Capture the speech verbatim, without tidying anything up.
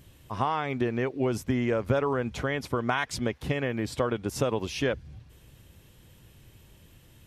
behind, and it was the uh, veteran transfer Max McKinnon who started to settle the ship.